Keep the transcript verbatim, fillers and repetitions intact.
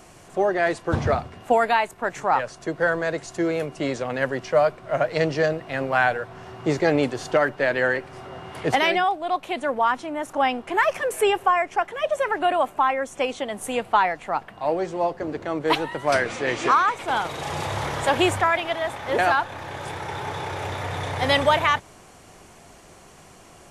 Four guys per truck. Four guys per truck. Yes, two paramedics, two E M Ts on every truck, uh, engine, and ladder. He's going to need to start that, Eric. It's and I know little kids are watching this going, can I come see a fire truck? Can I just ever go to a fire station and see a fire truck? Always welcome to come visit the fire station. Awesome. So he's starting it this, this yeah. up. And then what happens?